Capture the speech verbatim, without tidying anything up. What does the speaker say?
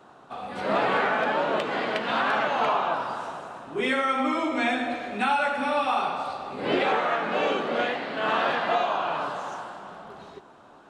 We are a movement, not a cause. We are a movement, not a cause.